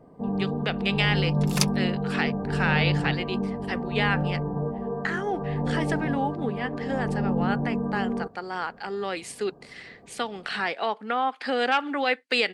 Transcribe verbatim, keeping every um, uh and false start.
ยกแบบง่ายๆเลยเออขายขายขายอะไรดีขายหมูย่างเนี้ยอ้าวใครจะไปรู้หมูย่างเธออาจจะแบบว่าแตกต่างจากตลาดอร่อยสุดส่งขายออกนอกเธอร่ำรวยเปลี่ยน